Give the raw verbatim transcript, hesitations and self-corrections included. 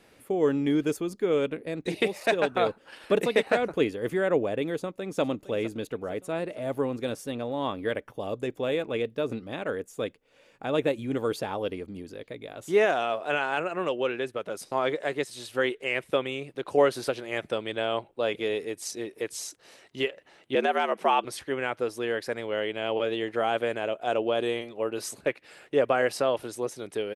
four knew this was good, and people still do. But it's like a crowd pleaser. If you're at a wedding or something, someone plays Mister Brightside, everyone's going to sing along. You're at a club, they play it. Like, it doesn't matter. It's like, I like that universality of music, I guess. Yeah, and I, I don't know what it is about that song. I, I guess it's just very anthem-y. The chorus is such an anthem, you know? Like, it, it's, it, it's, you, you never have a problem screaming out those lyrics anywhere, you know? Whether you're driving at a, at a wedding or just, like, yeah, by yourself, just listening to it.